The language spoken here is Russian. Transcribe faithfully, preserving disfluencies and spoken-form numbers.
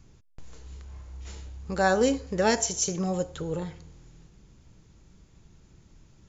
голы двадцать седьмого тура